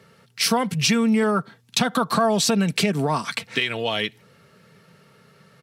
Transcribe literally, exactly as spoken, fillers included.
Trump Junior, Tucker Carlson, and Kid Rock. Dana White.